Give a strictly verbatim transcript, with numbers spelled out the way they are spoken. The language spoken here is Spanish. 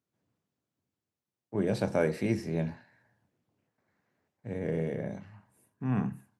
Uy, esa está difícil. Eh, mm,